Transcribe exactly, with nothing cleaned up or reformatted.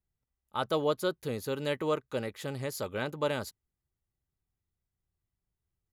आतां वचत थंयसर नॅटवर्क कनॅक्शन हें सगळ्यांत बरें आसा.